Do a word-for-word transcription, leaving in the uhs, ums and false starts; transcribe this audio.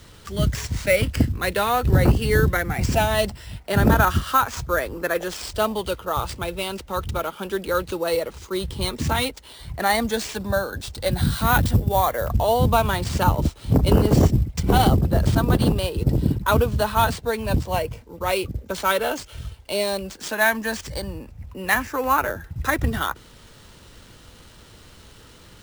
looks fake. My dog right here by my side, and I'm at a hot spring that I just stumbled across. My van's parked about a hundred yards away at a free campsite, and I am just submerged in hot water all by myself in this tub that somebody made out of the hot spring that's like right beside us. And so now I'm just in natural water, piping hot.